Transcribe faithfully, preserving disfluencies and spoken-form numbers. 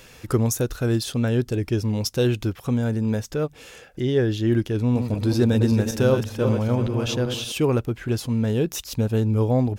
J'ai commencé à travailler sur Marriott à l'occasion de mon stage de première année de master et euh, j'ai eu l'occasion donc, en deuxième année de master de faire mon erreur de recherche sur la population de Mayotte, ce qui m'a permis de me rendre